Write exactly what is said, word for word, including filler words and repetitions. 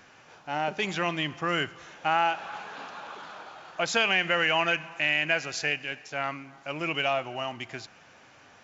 Uh, things are on the improve. Uh, I certainly am very honoured, and as I said, it's um, a little bit overwhelmed because